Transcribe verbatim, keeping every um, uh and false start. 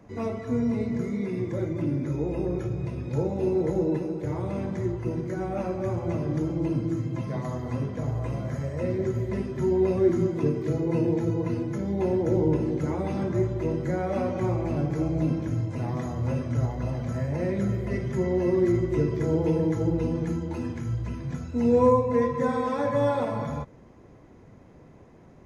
अपनी दिल बंदो ओ चांद को क्या मालूम जानता है कोई तो ओ चांद को क्या मालूम जानता है कोई तो वो बेचारा